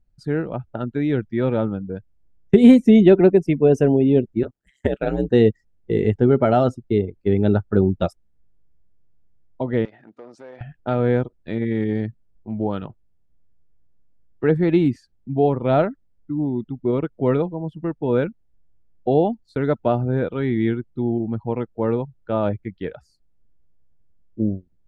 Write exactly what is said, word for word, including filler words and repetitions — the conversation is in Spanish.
Ser bastante divertido realmente. Sí, sí, yo creo que sí puede ser muy divertido. Realmente eh, estoy preparado, así que que vengan las preguntas. Ok, entonces, a ver, eh, bueno, ¿preferís borrar tu, tu peor recuerdo como superpoder o ser capaz de revivir tu mejor recuerdo cada vez que quieras?